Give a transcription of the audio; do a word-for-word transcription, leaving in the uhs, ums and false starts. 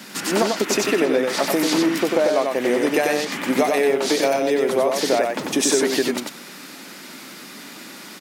Not particularly. I think we prepare like any other game. We got here a bit earlier as well today, just so we can